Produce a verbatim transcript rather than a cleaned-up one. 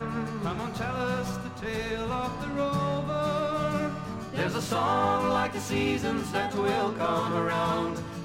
Come on, tell us the tale of the rover. There's a song like the seasons that will come around.